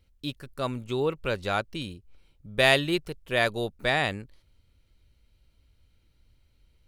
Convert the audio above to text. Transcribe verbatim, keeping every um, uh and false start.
इक कमजोर प्रजाति, बेलीथ ट्रैगोपैन